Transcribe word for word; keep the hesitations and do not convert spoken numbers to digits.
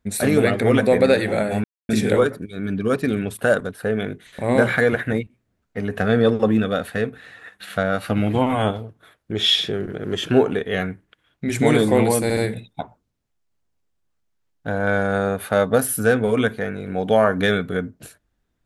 ايوه، ما مستقبليا انا كمان بقول لك الموضوع بدأ يعني ما يبقى ما- من منتشر قوي. دلوقتي من دلوقتي للمستقبل، فاهم يعني. ده اه. الحاجه اللي احنا ايه، اللي تمام يلا بينا بقى، فاهم. ف- فالموضوع مش مش مقلق يعني. مش مش مقلق مقلق ان هو خالص، ايوه. آه فبس زي ما بقول لك يعني الموضوع جامد بجد.